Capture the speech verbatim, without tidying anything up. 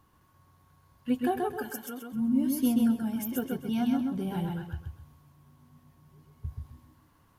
Ricardo Castro murió siendo maestro de piano de Alba.